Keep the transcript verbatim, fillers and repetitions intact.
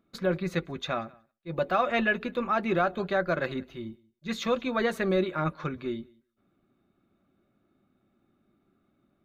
उस लड़की से पूछा कि बताओ ए लड़की, तुम आधी रात को क्या कर रही थी, जिस शोर की वजह से मेरी आंख खुल गई।